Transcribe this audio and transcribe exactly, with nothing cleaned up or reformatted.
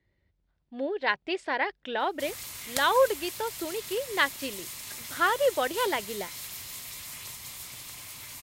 ମୁଁ ରାତି ସାରା କ୍ଲବ୍‌ରେ ଲାଉଡ୍ ଗୀତ ଶୁଣିକି ନାଚିଲି । ଭାରି ବଢ଼ିଆ ଲାଗିଲା ।